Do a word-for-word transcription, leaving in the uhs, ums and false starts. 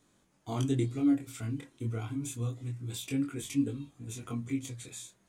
On the diplomatic front, Ibrahim's work with Western Christendom was a complete success.